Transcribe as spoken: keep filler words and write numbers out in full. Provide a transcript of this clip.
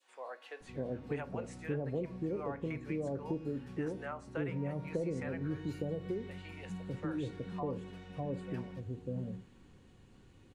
For our kids here. Our we have one student that came through our K through eight school is now studying at U C Santa Cruz. He is the first college student of his family.